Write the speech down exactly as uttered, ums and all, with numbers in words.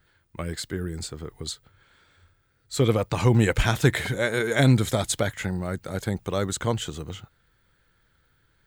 my experience of it was sort of at the homeopathic end of that spectrum, I, I think, but I was conscious of it.